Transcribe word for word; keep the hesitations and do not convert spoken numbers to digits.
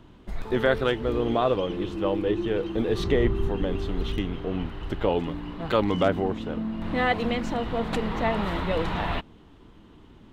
In vergelijking met een normale woning is het wel een beetje een escape voor mensen misschien om te komen. Ja. Kan ik me bij voorstellen. Ja, die mensen hadden geloof ik in de tuin yoga.